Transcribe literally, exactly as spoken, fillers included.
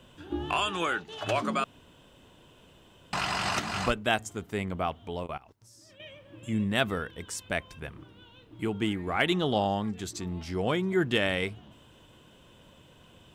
Onward, walkabout. But that's the thing about blowouts. You never expect them. You'll be riding along, just enjoying your day,